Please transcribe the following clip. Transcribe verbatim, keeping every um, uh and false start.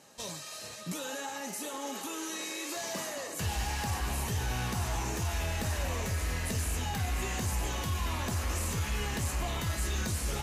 But I don't believe it. There's no way to save this world. The sweetest part to